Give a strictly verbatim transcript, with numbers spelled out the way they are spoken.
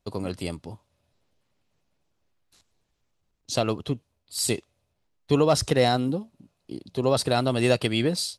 con el tiempo. O sea, lo- tú, sí, tú lo vas creando, y tú lo vas creando a medida que vives